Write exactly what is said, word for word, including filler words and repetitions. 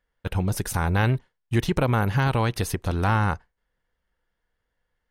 ประถมศึกษานั้นอยู่ที่ประมาณห้าร้อยเจ็ดสิบดอลลาร์